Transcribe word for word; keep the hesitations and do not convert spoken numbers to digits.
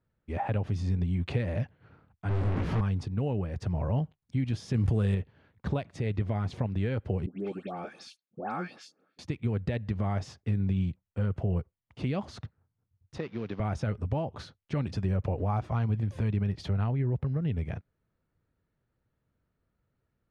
your head office is in the U K and you'll be flying to Norway tomorrow, you just simply collect a device from the airport. Your device. Right. Stick your dead device in the airport kiosk, take your device out of the box, join it to the airport Wi-Fi, and within thirty minutes to an hour, you're up and running again.